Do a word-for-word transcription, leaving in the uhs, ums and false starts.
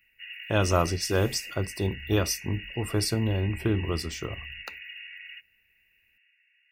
Er sah sich selbst als den „ersten professionellen Filmregisseur“.